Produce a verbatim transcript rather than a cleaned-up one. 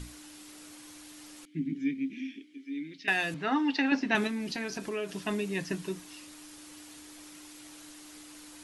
Sí, sí, muchas, no, muchas gracias y también muchas gracias por lo de tu familia. Siento